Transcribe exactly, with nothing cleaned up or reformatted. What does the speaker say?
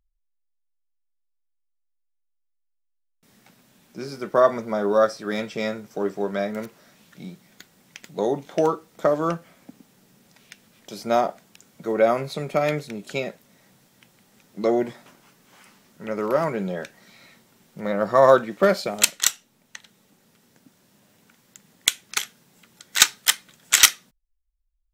This is the problem with my Rossi Ranchan forty-four Magnum. The load port cover does not go down sometimes, and you can't load another round in there, no matter how hard you press on it.